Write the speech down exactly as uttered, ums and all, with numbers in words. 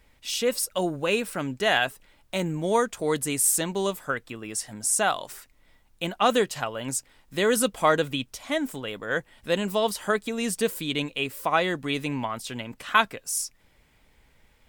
shifts away from death and more towards a symbol of Hercules himself. In other tellings, there is a part of the tenth labor that involves Hercules defeating a fire-breathing monster named Cacus.